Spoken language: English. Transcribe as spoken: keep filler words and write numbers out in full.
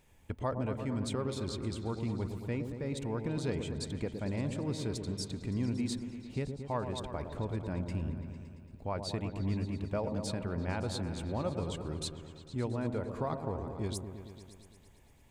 Department of Human Services is working with faith-based organizations to get financial assistance to communities hit hardest by COVID nineteen. The Quad City Community Development Center in Madison is one of those groups. Yolanda Crockroll is